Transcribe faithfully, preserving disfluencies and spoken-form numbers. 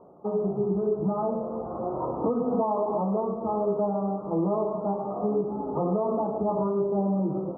To be here tonight. First of all, I love Charlie Brown. I love Maxie. I love Machiavelli family.